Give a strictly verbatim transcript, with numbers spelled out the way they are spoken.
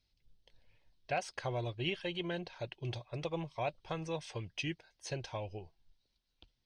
Das Kavallerieregiment hat unter anderem Radpanzer vom Typ Centauro.